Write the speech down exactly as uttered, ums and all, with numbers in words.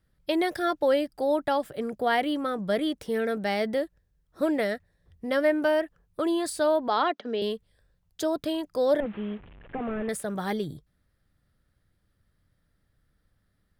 इन खां पोइ court of inquiry मां बरी थियण बैदि, हुन नवंबरु उणिवींह सौ ॿाहठि में चोथें कोर जी कमान संभाली।